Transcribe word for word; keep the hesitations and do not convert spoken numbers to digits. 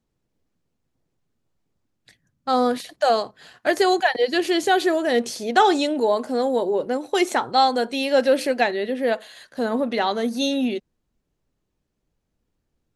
嗯，是的，而且我感觉就是像是我感觉提到英国，可能我我能会想到的第一个就是感觉就是可能会比较的阴雨。